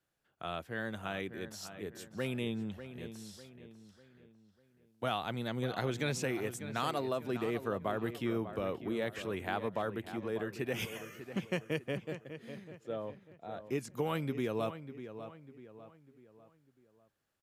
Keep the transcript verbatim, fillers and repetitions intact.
uh, Fahrenheit. It's it's raining. It's well, I mean, I mean, I was gonna say it's not a lovely day for a barbecue, but we actually have a barbecue later today. So uh, it's going to be a lovely.